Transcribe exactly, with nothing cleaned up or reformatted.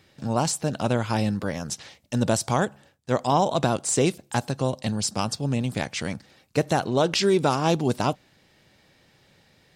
less than other high-end brands. And the best part? They're all about safe, ethical, and responsible manufacturing. Get that luxury vibe without...